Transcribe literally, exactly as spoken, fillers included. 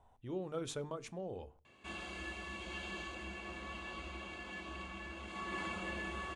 You all know so much more.